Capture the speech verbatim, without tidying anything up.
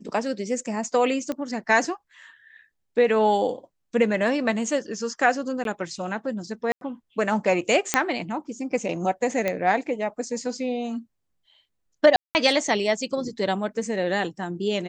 En tu caso que tú dices que dejas todo listo por si acaso, pero primero imagínense esos casos donde la persona pues no se puede, bueno, aunque ahorita hay exámenes, ¿no? Que dicen que si hay muerte cerebral, que ya pues eso sí, pero a ella le salía así como si tuviera muerte cerebral también.